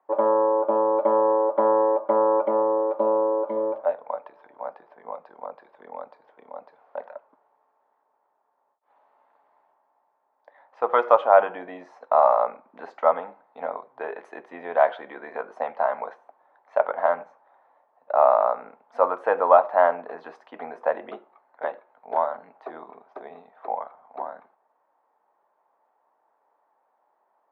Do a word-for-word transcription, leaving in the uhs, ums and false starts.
one, two, three, one, two, three, one, two, one, two, three, one, two, three, one, two, like that. So first I'll show how to do these, um, just drumming. You know, the, it's it's easier to actually do these at the same time with separate hands. Um, so let's say the left hand is just keeping the steady beat, right? One, two, three, four, one.